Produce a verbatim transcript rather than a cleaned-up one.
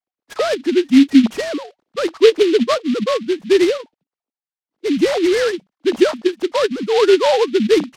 Subscribe to the D C channel by clicking the button above this video. In January, the Justice Department ordered all of the vape